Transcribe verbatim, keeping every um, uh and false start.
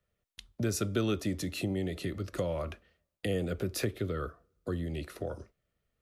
this ability to communicate with God in a particular or unique form.